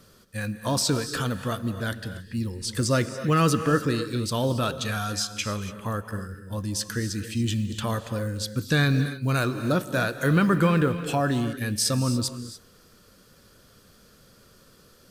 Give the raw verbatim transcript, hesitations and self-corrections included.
And also it kind of brought me back to the Beatles. Because like when I was at Berkeley, it was all about jazz, Charlie Parker, all these crazy fusion guitar players. But then when I left that, I remember going to a party and someone was